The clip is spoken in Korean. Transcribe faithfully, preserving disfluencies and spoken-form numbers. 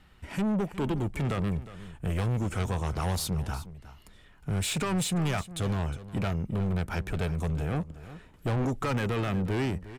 행복도도 높인다는 연구 결과가 나왔습니다. 실험심리학 저널이란 논문에 발표된 건데요. 영국과 네덜란드의